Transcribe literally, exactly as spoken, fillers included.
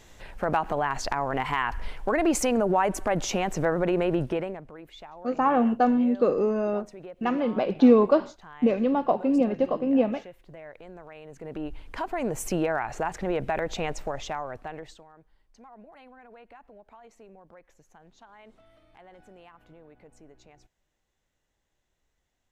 For about the last hour and a half, we're going to be seeing the widespread chance of everybody maybe getting a brief shower. Tôi khá đồng tâm cự năm đến bảy chiều cơ. Nếu như mà có kinh nghiệm, chưa có kinh nghiệm ấy. There in the rain is going to be covering the Sierra, so that's going to be a better chance for a shower or thunderstorm. Tomorrow morning, we're going to wake up and we'll probably see more breaks of sunshine, and then it's in the afternoon we could see the chance.